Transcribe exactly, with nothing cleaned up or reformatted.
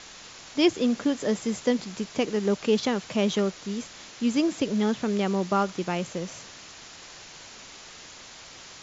This includes a system to detect the location of casualties using signals from their mobile devices.